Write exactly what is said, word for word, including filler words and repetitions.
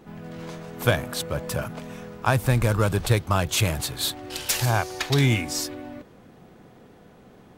Thanks, but uh, I think I'd rather take my chances. Cap, please.